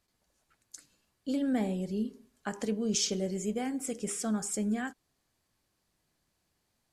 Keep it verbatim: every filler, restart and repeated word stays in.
Il Mairie attribuisce le residenze che sono assegnate